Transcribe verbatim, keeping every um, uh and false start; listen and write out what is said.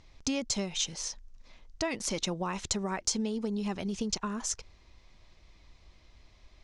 Dear Tertius, don't set your wife to write to me when you have anything to ask.